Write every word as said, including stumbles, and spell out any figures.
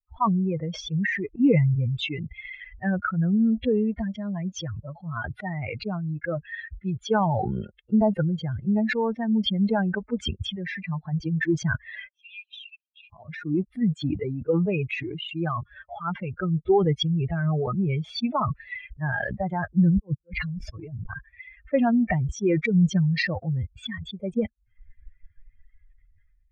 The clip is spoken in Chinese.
矿业的形势依然严峻。呃，可能对于大家来讲的话，在这样一个比较应该怎么讲？应该说，在目前这样一个不景气的市场环境之下，属于自己的一个位置，需要花费更多的精力。当然，我们也希望，呃，大家能够得偿所愿吧。非常感谢郑教授，我们下期再见。